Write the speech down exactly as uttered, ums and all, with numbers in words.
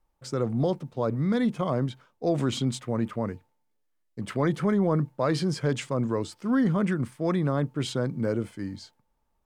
that have multiplied many times over since twenty twenty. In twenty twenty-one, Bison's hedge fund rose three hundred forty-nine percent net of fees.